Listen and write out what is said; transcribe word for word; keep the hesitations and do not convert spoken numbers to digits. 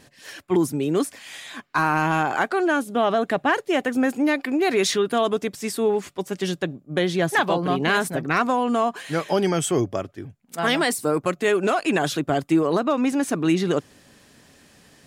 plus minus. A ako nás bola veľká partia, tak sme nejak neriešili to, lebo tie psi sú v podstate, že tak bežia si popri nás, jasne. Tak na voľno. No, oni majú svoju partiu. Oni majú svoju partiu, no i našli partiu, lebo my sme sa blížili od